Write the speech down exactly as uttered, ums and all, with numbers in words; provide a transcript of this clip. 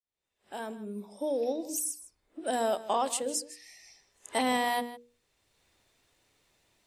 um, holes, uh, arches, and